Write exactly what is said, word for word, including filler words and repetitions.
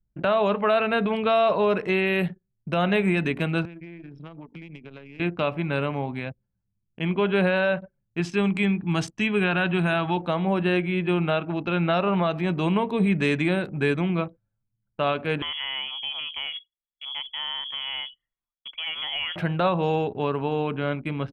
घंटा और पड़ा रहने दूंगा। और ए दाने के ये देखे अंदर से कि इसमें गुठली निकल आई, ये काफी नरम हो गया। इनको जो है इससे उनकी मस्ती वगैरह जो है वो कम हो जाएगी। जो नर कबूतर है, नर और मादियां दोनों को ही दे दिया दे दूंगा, ताकि जो ठंडा हो और वो जो है उनकी